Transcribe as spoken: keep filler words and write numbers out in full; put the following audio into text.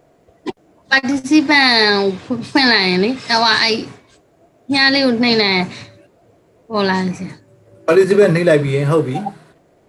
participant ဖွင့်လိုက်ရင်လေဟိုအဲ့ညလေးကိုနှိမ့်လိုက်ပေါ်လာစီ participant နှိမ့်လိုက်ပြီးရင်ဟုတ်ပြီ